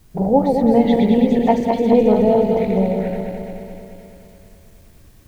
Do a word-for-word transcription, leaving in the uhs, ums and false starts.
Grosse mèche grise aspirait l'odeur du triomphe.